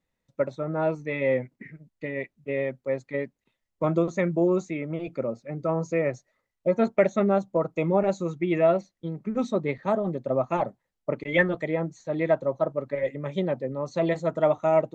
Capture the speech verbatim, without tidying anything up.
personas de, de, de, pues, que conducen bus y micros. Entonces, estas personas, por temor a sus vidas, incluso dejaron de trabajar, porque ya no querían salir a trabajar, porque imagínate, ¿no? Sales a trabajar,